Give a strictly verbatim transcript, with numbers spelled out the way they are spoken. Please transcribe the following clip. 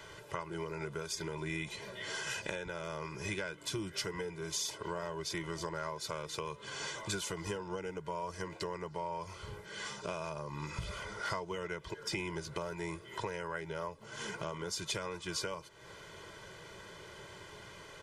probably one of the best in the league. And um, he got two tremendous wide receivers on the outside. So just from him running the ball, him throwing the ball, um, how well their team is bonding, playing right now, um, it's a challenge itself.